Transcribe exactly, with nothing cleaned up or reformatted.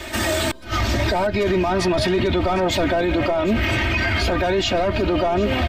कहा कि यदि मांस मछली की दुकान और सरकारी दुकान सरकारी शराब की दुकान